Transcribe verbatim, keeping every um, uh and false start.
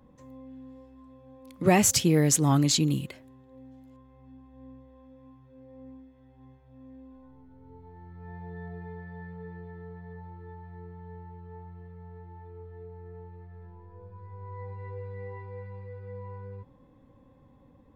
Rest here as long as you need.